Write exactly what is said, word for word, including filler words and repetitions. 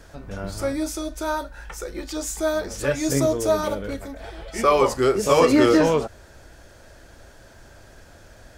Uh-huh. Say you're so tired. Say you just tired. Say you're so tired of picking. So it's good. So it's good.